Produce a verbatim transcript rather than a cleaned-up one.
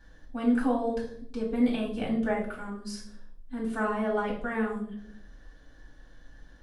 When cold, dip in egg and bread crumbs, and fry a light brown.